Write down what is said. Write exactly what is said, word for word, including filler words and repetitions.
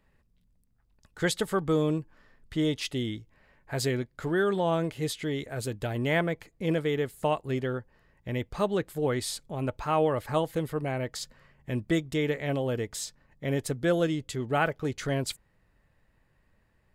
Christopher Boone, P H D, has a career-long history as a dynamic, innovative thought leader and a public voice on the power of health informatics and big data analytics and its ability to radically transform